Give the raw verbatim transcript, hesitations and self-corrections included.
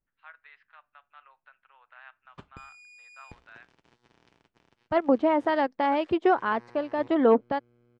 हर देश का अपना अपना लोकतंत्र होता है, अपना अपना नेता होता है। पर मुझे ऐसा लगता है कि जो आजकल का जो लोकतंत्र